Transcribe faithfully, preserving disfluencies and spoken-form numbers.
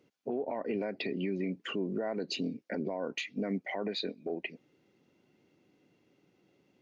All are elected using plurality and large, nonpartisan voting.